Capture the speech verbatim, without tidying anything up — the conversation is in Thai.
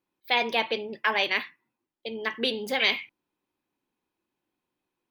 แฟนแกเป็นอะไรนะเป็นนักบินใช่ไหม